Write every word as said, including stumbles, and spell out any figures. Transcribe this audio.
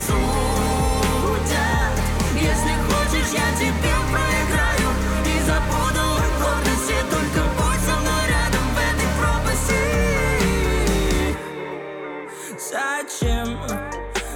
Судя, если хочешь, я тебе проиграю и забуду гордости, только будь со мной рядом в этой пропасти. Зачем